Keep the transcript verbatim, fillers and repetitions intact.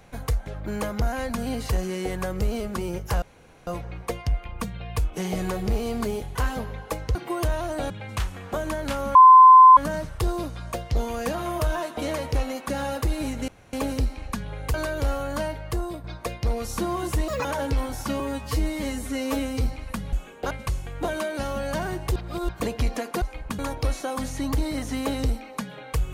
namaanisha yeye na mimi au yeye na mimi au kulala maneno na tu moyo wake kanikabidhi la tu nusu zima nusu chizi maneno la tu nikitaka nakosa usingizi